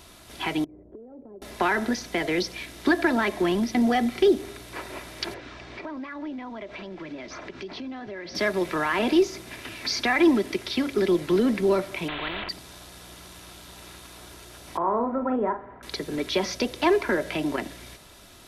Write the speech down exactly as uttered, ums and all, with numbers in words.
having barbless feathers, flipper-like wings, and webbed feet. Well, now we know what a penguin is, but did you know there are several varieties? Starting with the cute little blue dwarf penguin, all the way up to the majestic emperor penguin.